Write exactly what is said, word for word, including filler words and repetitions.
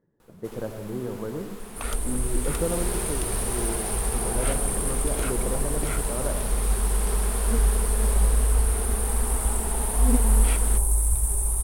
de creación de videojuegos. Y es solamente que la tecnología le trae a la computadora.